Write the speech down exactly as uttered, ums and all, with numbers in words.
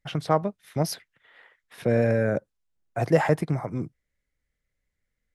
عشان صعبة في مصر، فهتلاقي حياتك مح...